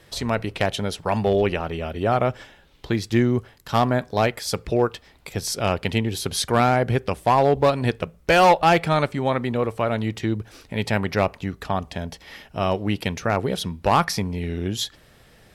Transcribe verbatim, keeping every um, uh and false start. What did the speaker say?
you might be catching this, Rumble, yada, yada, yada. Please do comment, like, support, uh, continue to subscribe, hit the follow button, hit the bell icon if you want to be notified on YouTube anytime we drop new content. Uh, Week in Trav. We have some boxing news.